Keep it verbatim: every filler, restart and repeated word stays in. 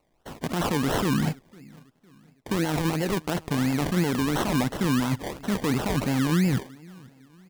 Kanske bekymmer. Killen som hade ropat på henne var förmodligen samma kvinna som stod framför henne nu.